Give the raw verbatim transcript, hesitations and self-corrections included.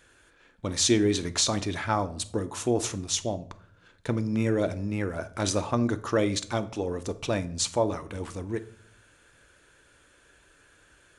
when a series of excited howls broke forth from the swamp, coming nearer and nearer as the hunger-crazed outlaw of the plains followed over the rich